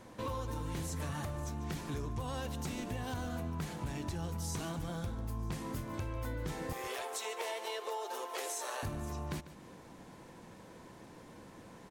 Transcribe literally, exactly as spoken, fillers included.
Буду искать, любовь тебя найдет сама. Я тебе не буду писать.